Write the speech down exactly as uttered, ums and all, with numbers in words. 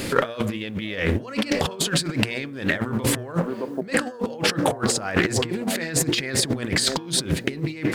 of the N B A. Want to get closer to the game than ever before? Michelob Ultra Courtside is giving fans the chance to win exclusive N B A